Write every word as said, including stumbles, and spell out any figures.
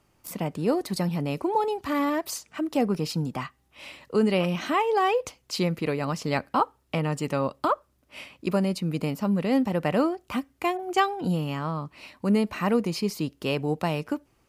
라디오 조정현의 굿모닝 팝스 함께하고 계십니다. 오늘의 하이라이트, 지엠피로 영어 실력 업, 에너지도 업. 이번에 준비된 선물은 바로바로 바로 닭강정이에요. 오늘 바로 드실 수 있게 모바일 쿠폰